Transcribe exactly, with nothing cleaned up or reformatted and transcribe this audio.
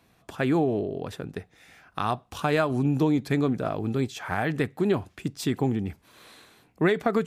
아파요 하셨는데 아파야 운동이 된 겁니다. 운동이 잘 됐군요. 피치공주님. 레이 파커